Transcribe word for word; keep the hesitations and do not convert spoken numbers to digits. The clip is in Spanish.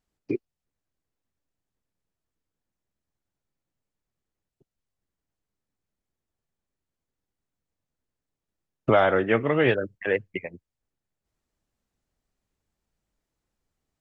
Claro, yo creo que yo también elegiría.